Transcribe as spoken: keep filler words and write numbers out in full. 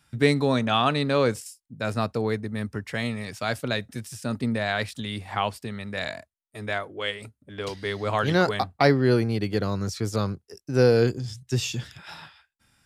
been going on, you know, it's that's not the way they've been portraying it. So I feel like this is something that actually helps them in that in that way a little bit with You Harley know, I Quinn. I really need to get on this 'cause, um, the the sh